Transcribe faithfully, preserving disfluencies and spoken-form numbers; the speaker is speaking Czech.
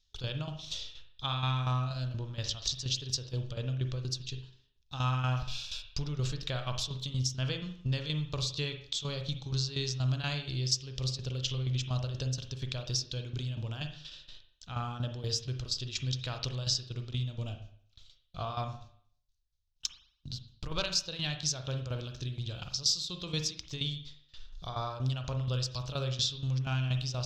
to je jedno, a, nebo mi je třeba třicet čtyřicet, je úplně jedno, kdy půjdete cvičit, a půjdu do fitka, absolutně nic nevím, nevím prostě, co, jaký kurzy znamenají, jestli prostě tenhle člověk, když má tady ten certifikát, jestli to je dobrý nebo ne, a nebo jestli prostě, když mi říká tohle, jestli to dobrý nebo ne. A probereme si tady nějaký základní pravidla, který bych dělal. Zase jsou to věci, které mě napadnou tady z patra, takže jsou možná nějaký zásady,